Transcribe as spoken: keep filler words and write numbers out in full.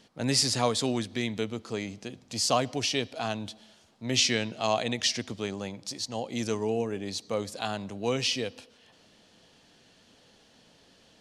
And this is how it's always been biblically, that discipleship and mission are inextricably linked. It's not either or, it is both and. Worship